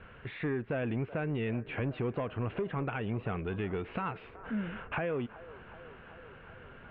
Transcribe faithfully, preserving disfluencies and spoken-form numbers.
是在零三年全球造成了非常大影响的这个 SARS， 嗯，还有